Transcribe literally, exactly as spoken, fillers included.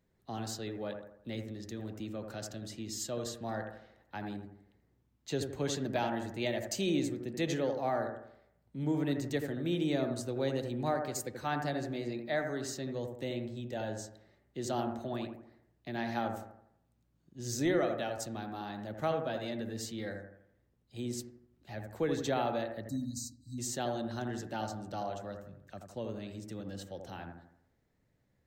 honestly, what Nathan is doing with Devo Customs. He's so smart. I mean, just pushing the boundaries with the N F Ts, with the digital art, moving into different mediums, the way that he markets, the content is amazing. Every single thing he does is on point, and I have zero doubts in my mind that probably by the end of this year, he's have quit his job at Adidas. He's selling hundreds of thousands of dollars worth of clothing. He's doing this full time.